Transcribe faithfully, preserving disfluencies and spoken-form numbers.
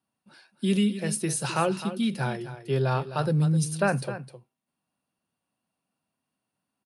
Ili estis haltigitaj de la administranto.